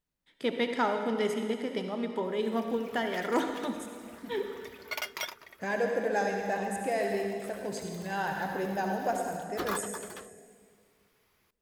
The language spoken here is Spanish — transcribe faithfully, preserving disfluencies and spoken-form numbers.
Qué pecado con decirle que tengo a mi pobre hijo a punta de arroz. Claro, pero la ventaja es que a él le gusta cocinar. Aprendamos bastante recetas.